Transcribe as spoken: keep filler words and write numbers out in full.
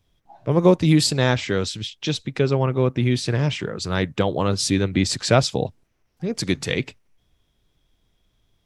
I'm gonna go with the Houston Astros just because I want to go with the Houston Astros and I don't want to see them be successful. I think it's a good take.